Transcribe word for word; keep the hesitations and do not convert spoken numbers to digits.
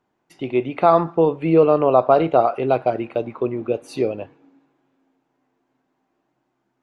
Le statistiche di campo violano la parità e la carica di coniugazione.